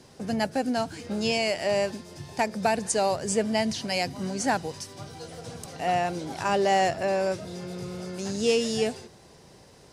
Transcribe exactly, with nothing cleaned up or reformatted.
Na pewno nie e, tak bardzo zewnętrzne jak mój zawód, e, ale e, jej